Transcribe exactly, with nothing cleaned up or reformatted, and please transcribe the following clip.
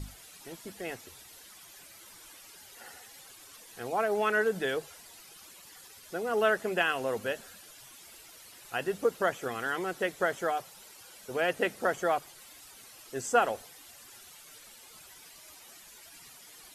Fancy, fancy. And what I want her to do is I'm going to let her come down a little bit. I did put pressure on her. I'm going to take pressure off. The way I take pressure off is subtle.